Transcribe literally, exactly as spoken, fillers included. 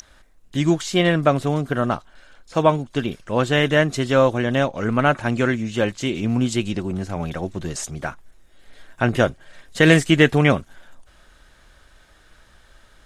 미국 씨엔엔 방송은 그러나 서방국들이 러시아에 대한 제재와 관련해 얼마나 단결을 유지할지 의문이 제기되고 있는 상황이라고 보도했습니다. 한편 젤렌스키 대통령은